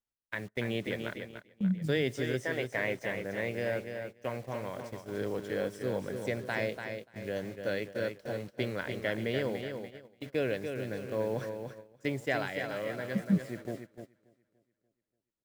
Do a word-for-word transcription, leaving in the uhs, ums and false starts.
安定一点啦。所以其实像你刚才讲的那个状况哦，其实我觉得是我们现代人的一个通病啦，应该没有一个人是能够静下来，然后那个思绪不